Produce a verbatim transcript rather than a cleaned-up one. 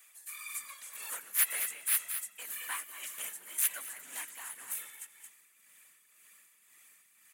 Ustedes, el pan de Ernesto Bernardano.